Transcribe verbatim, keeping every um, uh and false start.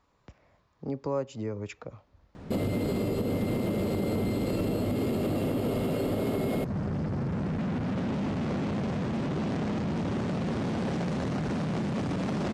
Не плачь, девочка.